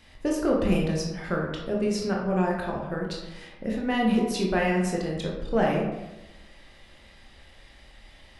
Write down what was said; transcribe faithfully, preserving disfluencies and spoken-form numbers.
Physical pain doesn't hurt, at least not what I call hurt. If a man hits you by accident or play,